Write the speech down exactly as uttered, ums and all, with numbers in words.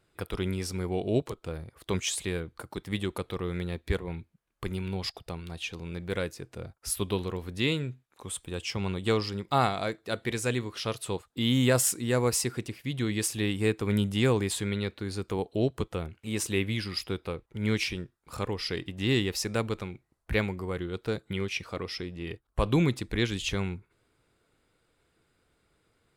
которые не из моего опыта, в том числе какое-то видео, которое у меня первым понемножку там начало набирать, это сто долларов в день. Господи, о чем оно? Я уже не... А, о, о перезаливах шорцов. И я, я во всех этих видео, если я этого не делал, если у меня нету из этого опыта, если я вижу, что это не очень хорошая идея, я всегда об этом прямо говорю, это не очень хорошая идея. Подумайте, прежде чем